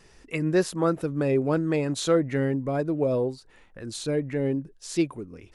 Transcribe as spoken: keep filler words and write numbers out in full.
In this month of May, one man sojourned by the wells and sojourned secretly.